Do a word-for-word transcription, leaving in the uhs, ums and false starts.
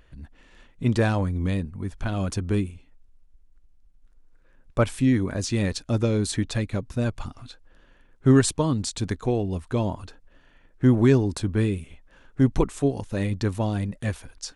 endowing men with power to be. But few as yet are those who take up their part, who respond to the call of God, who will to be, who put forth a divine effort.